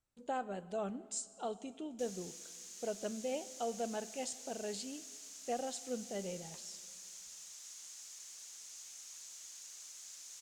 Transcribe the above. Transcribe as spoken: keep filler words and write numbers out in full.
Portava, doncs, el títol de duc, però també el de marquès per regir terres frontereres.